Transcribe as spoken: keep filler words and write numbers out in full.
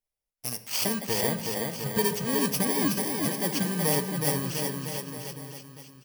and it's simple, but it's really good. That's what you mean that